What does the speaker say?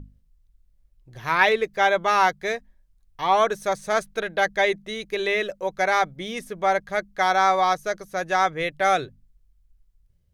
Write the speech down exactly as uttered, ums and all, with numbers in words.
घाइल करबाक आओर सशस्त्र डकैतीक लेल ओकरा बीस बरखक कारावासक सजा भेटल।